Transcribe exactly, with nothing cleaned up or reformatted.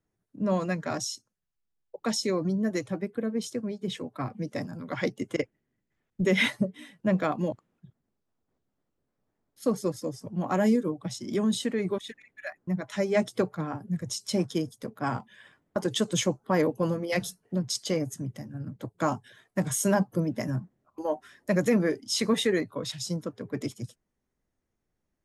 のなんかしお菓子をみんなで食べ比べしてもいいでしょうかみたいなのが入ってて。で、なんかもう、そうそうそうそう、もうあらゆるお菓子、よん種類、ご種類ぐらい、なんかたい焼きとか、なんかちっちゃいケーキとか、あとちょっとしょっぱいお好み焼きのちっちゃいやつみたいなのとか、なんかスナックみたいなのも、なんか全部よん、ご種類こう写真撮って送ってきて